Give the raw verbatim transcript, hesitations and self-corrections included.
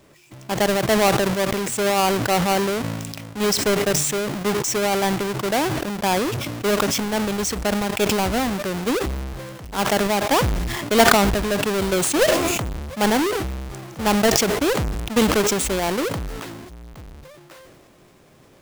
ఆ తర్వాత water bottles, alcohol, news papers, books అలాంటివి కూడా ఉంటాయి. ఇది ఒక చిన్న మినీ సూపర్ మార్కెట్ లాగా ఉంటుంది. ఆ తర్వాత ఇలా కౌంటర్లోకి వెళ్ళేసి మనం నంబర్ చెప్పి బిల్ పే చేసేయాలి.